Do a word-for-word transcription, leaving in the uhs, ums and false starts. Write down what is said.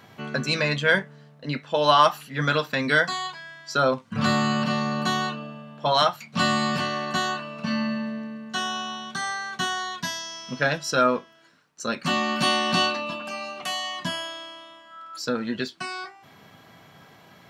a D major, and you pull off your middle finger. So, pull off. Okay, so it's like, so you're just